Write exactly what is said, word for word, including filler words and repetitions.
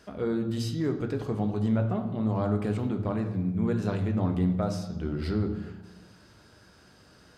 Euh, D'ici euh, peut-être vendredi matin, on aura l'occasion de parler de nouvelles arrivées dans le Game Pass de jeux